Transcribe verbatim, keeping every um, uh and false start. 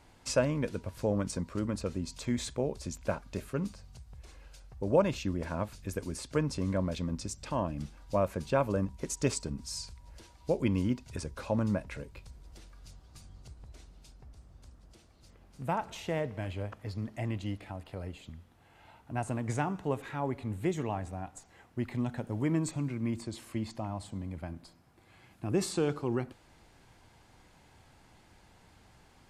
Saying that the performance improvements of these two sports is that different? Well, one issue we have is that with sprinting our measurement is time, while for javelin it's distance. What we need is a common metric. That shared measure is an energy calculation. And as an example of how we can visualise that, we can look at the women's one hundred metres freestyle swimming event. Now this circle represents